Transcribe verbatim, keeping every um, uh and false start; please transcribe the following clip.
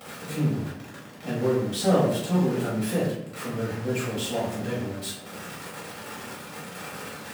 and were themselves totally unfit for their habitual sloth and ignorance.